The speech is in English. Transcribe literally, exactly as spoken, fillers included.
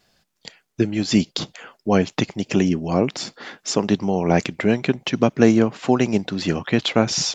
The music, while technically a waltz, sounded more like a drunken tuba player falling into the orchestra's